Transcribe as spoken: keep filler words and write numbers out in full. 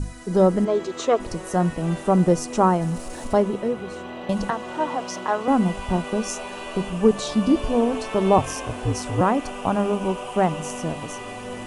The Urbinate detracted something from this triumph by the overstrained and perhaps ironic pathos with which he deplored the loss of his right honorable friend's service.